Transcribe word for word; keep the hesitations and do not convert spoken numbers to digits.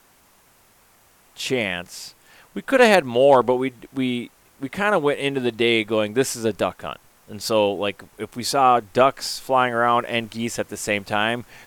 chance. We could have had more, but we we we kind of went into the day going, this is a duck hunt. And so, like, if we saw ducks flying around and geese at the same time,